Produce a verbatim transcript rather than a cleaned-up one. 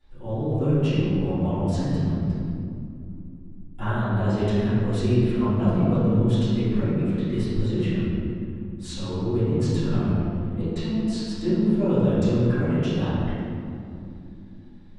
all virtue or moral sentiment, and as it can proceed from nothing but the most depraved disposition, so in its turn it tends still further to encourage that